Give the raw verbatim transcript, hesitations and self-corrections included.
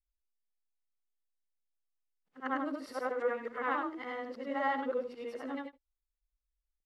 I'm going to start drawing the crown, and to do that I'm going to use onion.